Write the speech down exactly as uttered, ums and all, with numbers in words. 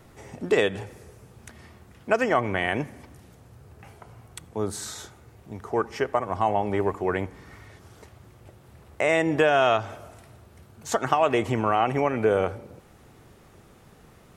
did. Another young man was in courtship. I don't know how long they were courting. And uh, a certain holiday came around. He wanted to